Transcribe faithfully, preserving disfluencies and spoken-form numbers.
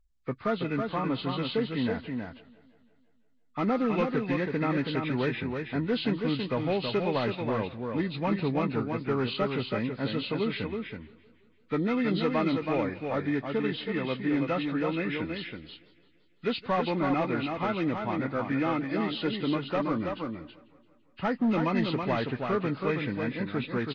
The President promises a safety net. Another look at the economic situation, and this includes the whole civilized world, leads one to wonder if there is such a thing as a solution. The millions of unemployed are the Achilles heel of the industrial nations. This problem and others piling upon it are beyond any system of government. Tighten the money supply to curb inflation and interest rates